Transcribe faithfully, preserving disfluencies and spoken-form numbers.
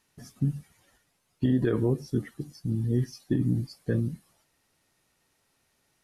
Die der Wurzelspitze nächstliegenden Sten